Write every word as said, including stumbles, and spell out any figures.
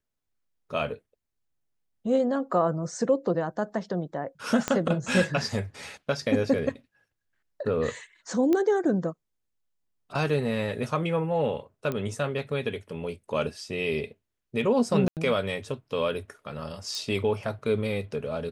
がある。えー、なんかあの、スロットで当たった人みたい。セブンセブン。確かに、確かに確かに。そう。そんなにあるんだ。あるね。で、ファミマも多分に、さんびゃくメートル行くともういっこあるし、で、ローソンだけうん。はね、ちょっと歩くかな。よん、ごひゃくメートル歩